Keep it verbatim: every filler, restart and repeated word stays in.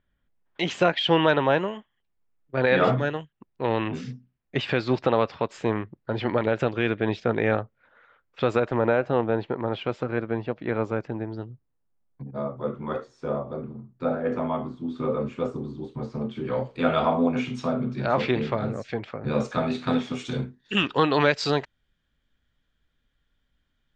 Ich sag schon meine Meinung, meine ehrliche Ja. Meinung. Und Mhm. ich versuche dann aber trotzdem, wenn ich mit meinen Eltern rede, bin ich dann eher auf der Seite meiner Eltern und wenn ich mit meiner Schwester rede, bin ich auf ihrer Seite in dem Sinne. Ja, weil du möchtest ja, wenn du deine Eltern mal besuchst oder deine Schwester besuchst, möchtest du natürlich auch eher eine harmonische Zeit mit denen Ja, auf jeden verbringen Fall, auf als, jeden Fall. ja, das kann ich, kann ich verstehen. Und um ehrlich zu sein,